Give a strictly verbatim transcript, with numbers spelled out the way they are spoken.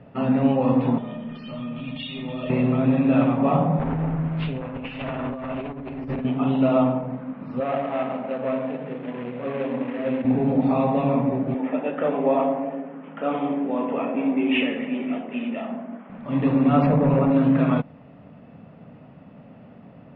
ranar wato sauki cewa ranar laraba cewa insha Allah yau da izinin Allah za a gabatar da ɗaurin bayani ko muhabara ko kuma faɗakarwa kan wato abin da ya shafi aqida wanda munasabar wannan karatu